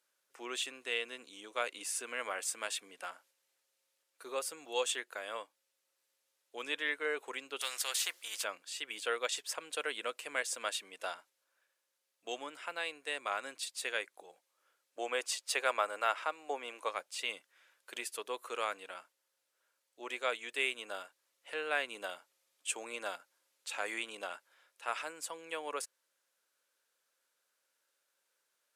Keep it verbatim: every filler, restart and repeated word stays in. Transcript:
부르신 데에는 이유가 있음을 말씀하십니다. 그것은 무엇일까요? 오늘 읽을 고린도전서 십이 장 십이 절과 십삼 절을 이렇게 말씀하십니다. 몸은 하나인데 많은 지체가 있고 몸에 지체가 많으나 한 몸임과 같이 그리스도도 그러하니라. 우리가 유대인이나 헬라인이나 종이나 자유인이나 다 한 성령으로